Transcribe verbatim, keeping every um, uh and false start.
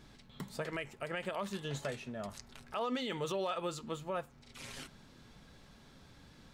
So I can make I can make an oxygen station now. Aluminium was all I was was what I